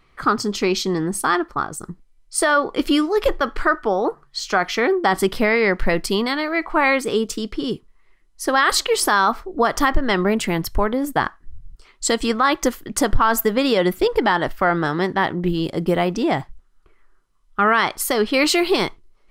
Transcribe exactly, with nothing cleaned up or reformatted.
concentration in the cytoplasm. So if you look at the purple structure, that's a carrier protein and it requires A T P. So ask yourself, what type of membrane transport is that? So if you'd like to, to pause the video to think about it for a moment, that would be a good idea. All right, so here's your hint.